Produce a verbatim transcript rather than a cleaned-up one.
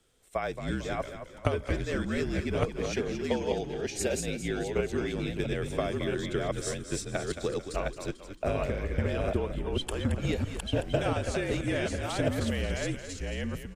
five years ago. I've been there really, you know, sure, total seven, eight years, but I've really only been there five years during this, this past political time. Okay. I mean, I'm doing yours. Yeah. No, say, yeah,